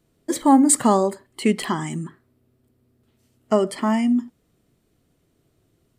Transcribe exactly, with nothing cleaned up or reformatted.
This poem is called To Time. O Time,